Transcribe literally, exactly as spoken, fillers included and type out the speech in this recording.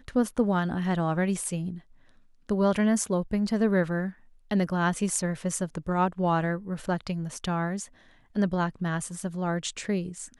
was the one I had already seen, the wilderness sloping to the river, and the glassy surface of the broad water reflecting the stars and the black masses of large trees.